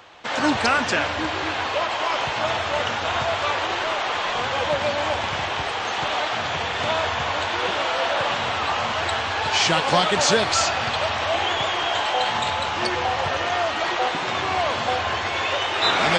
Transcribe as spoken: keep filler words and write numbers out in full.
Through contact. Shot clock at six. And